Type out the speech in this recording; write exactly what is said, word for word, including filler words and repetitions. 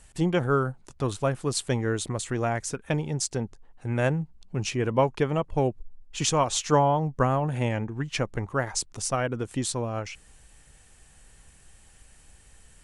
It seemed to her that those lifeless fingers must relax at any instant, and then, when she had about given up hope, she saw a strong, brown hand reach up and grasp the side of the fuselage.